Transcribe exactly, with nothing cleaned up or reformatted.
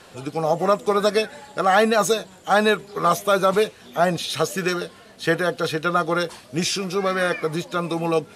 যদি কোনো অপরাধ করে থাকে তাহলে আইন আছে, আইনের রাস্তায় যাবে, আইন শাস্তি দেবে। সেটা একটা সেটা না করে নিঃশংসভাবে একটা দৃষ্টান্তমূলক